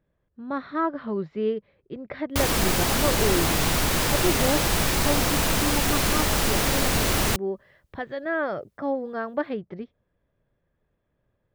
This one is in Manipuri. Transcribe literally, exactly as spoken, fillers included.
ꯃꯍꯥꯛ ꯍꯧꯖꯤꯛ ꯏꯟꯈꯠꯂꯛꯂꯤꯕ ꯑꯃ ꯑꯣꯏꯔꯤ ꯑꯗꯨꯕꯨ ꯍꯧꯖꯤꯛꯁꯨ ꯃꯍꯥꯛꯀꯤ ꯑꯍꯜ ꯂꯃꯟꯁꯤꯡꯕꯨ ꯐꯖꯅ ꯀꯧ ꯉꯥꯡꯕ ꯍꯩꯇ꯭ꯔꯤ꯫